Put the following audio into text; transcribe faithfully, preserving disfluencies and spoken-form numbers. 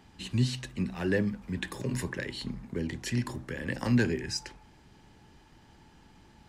Ich nicht in allem mit Chrome vergleichen, weil die Zielgruppe eine andere ist.